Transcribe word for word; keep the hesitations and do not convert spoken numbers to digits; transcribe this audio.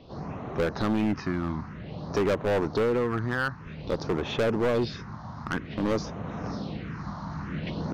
They're coming to dig up all the dirt over here. That's where the shed was. Right, some of this.